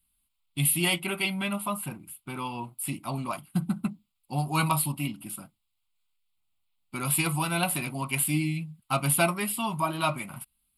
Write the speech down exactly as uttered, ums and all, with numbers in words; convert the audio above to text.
Y sí, hay, creo que hay menos fanservice, pero sí, aún lo hay. O, o es más sutil, quizás. Pero sí es buena la serie, como que sí, a pesar de eso, vale la pena.